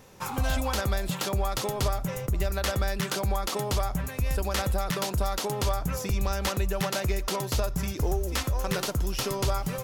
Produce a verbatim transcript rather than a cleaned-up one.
She want a man, she can walk over. Me have another man, you can walk over. So when I talk, don't talk over. See my money, you wanna get closer. T O, I'm not a pushover.